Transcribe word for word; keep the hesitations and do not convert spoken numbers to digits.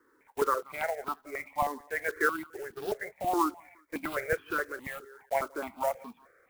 with our panel of F D A cloud signatories. So we've been looking forward to doing this segment here. I want to thank Russ and